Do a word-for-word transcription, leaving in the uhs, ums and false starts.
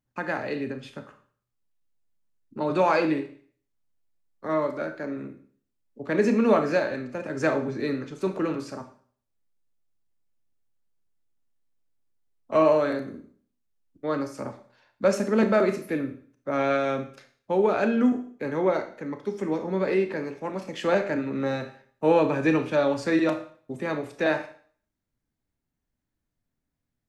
حاجة عائلي ده، مش فاكره. موضوع عائلي. اه ده كان، وكان نزل منه اجزاء، يعني ثلاث اجزاء او جزئين، شفتهم كلهم الصراحة. اه اه يعني. وانا الصراحه، بس هكمل لك بقى بقيه الفيلم. فهو قال له، يعني هو كان مكتوب في الورق، هما بقى ايه، كان الحوار مضحك شويه، كان هو بهدلهم شويه وصيه وفيها مفتاح.